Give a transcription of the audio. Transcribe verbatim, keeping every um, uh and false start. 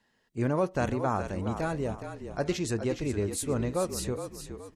e una volta arrivata in Italia ha deciso di aprire il suo negozio